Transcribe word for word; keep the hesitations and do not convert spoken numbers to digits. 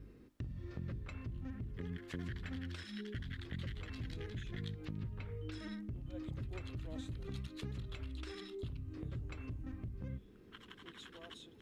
Across the